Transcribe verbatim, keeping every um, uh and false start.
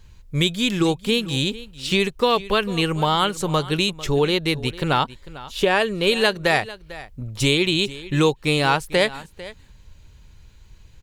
मिगी लोकें गी शिड़का उप्पर निर्माण समग्गरी छोड़े दे दिक्खना शैल नेईं लगदा ऐ जेह्ड़ी लोकें आस्तै